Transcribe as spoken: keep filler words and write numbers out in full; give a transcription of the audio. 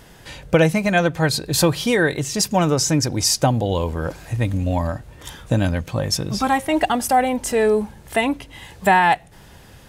But I think in other parts, so here, it's just one of those things that we stumble over, I think, more than other places. But I think I'm starting to think that